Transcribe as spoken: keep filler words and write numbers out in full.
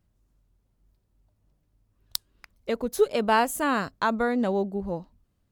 Akutu ebaasa a aber na wogu hɔ.